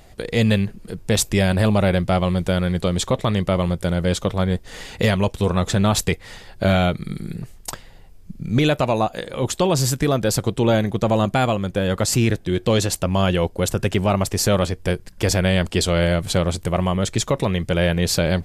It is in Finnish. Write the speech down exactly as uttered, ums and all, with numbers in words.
ennen pestiään Helmareiden päävalmentajana, niin toimi Skotlannin päävalmentajana ja vei Skotlannin E M-lopputurnauksen asti. Öö, Millä tavalla, onko tuollaisessa tilanteessa, kun tulee niin kuin tavallaan päävalmentaja, joka siirtyy toisesta maajoukkueesta, tekin varmasti seurasitte kesän E M-kisoja ja seurasitte varmaan myöskin Skotlannin pelejä niissä E